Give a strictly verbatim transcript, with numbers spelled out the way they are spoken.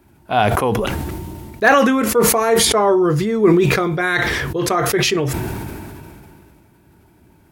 uh, Copeland. That'll do it for Five Star Review. When we come back, we'll talk fictional